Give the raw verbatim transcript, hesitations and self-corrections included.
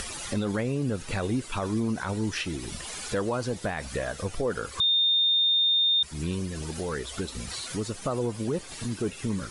In the reign of Caliph Harun al-Rashid, there was at Baghdad a porter. Mean and laborious business, was a fellow of wit and good humor.